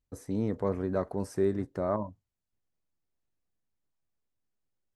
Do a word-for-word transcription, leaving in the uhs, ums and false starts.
assim, eu posso lhe dar conselho e tal.